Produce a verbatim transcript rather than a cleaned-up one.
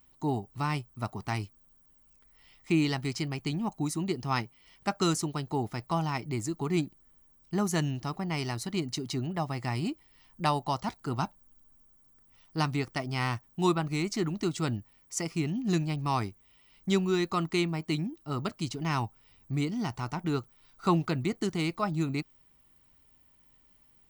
cổ, vai và cổ tay. Khi làm việc trên máy tính hoặc cúi xuống điện thoại, các cơ xung quanh cổ phải co lại để giữ cố định. Lâu dần, thói quen này làm xuất hiện triệu chứng đau vai gáy, đau co thắt cơ bắp. Làm việc tại nhà, ngồi bàn ghế chưa đúng tiêu chuẩn sẽ khiến lưng nhanh mỏi. Nhiều người còn kê máy tính ở bất kỳ chỗ nào, miễn là thao tác được, không cần biết tư thế có ảnh hưởng đến